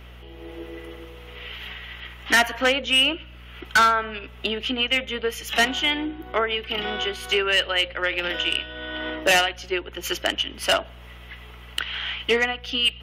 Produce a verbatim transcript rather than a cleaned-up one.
Now to play a G, um, you can either do the suspension or you can just do it like a regular G. But I like to do it with the suspension. So you're going to keep